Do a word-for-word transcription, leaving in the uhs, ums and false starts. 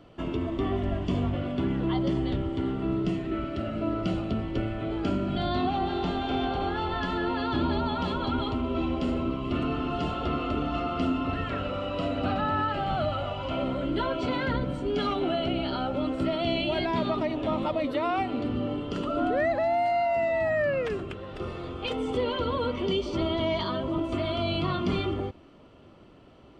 Kamay dyan! It's too cliche, I won't say I'm in.